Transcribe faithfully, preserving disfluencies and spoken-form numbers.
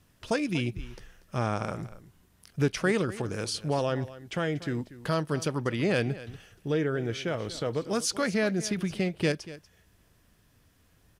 play the uh, the trailer for this while I'm trying to conference everybody in later in the show. So, but let's go ahead and see if we can't get